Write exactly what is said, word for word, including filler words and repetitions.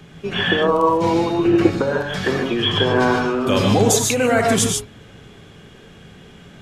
Show the best in Houston. The most interactive